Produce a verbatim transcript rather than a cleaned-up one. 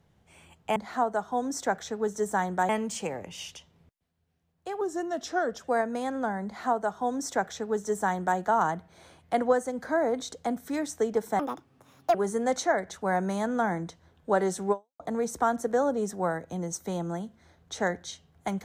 and how the home structure was designed by and cherished. It was in the church where a man learned how the home structure was designed by God and was encouraged and fiercely defended. It was in the church where a man learned what his role and responsibilities were in his family, church,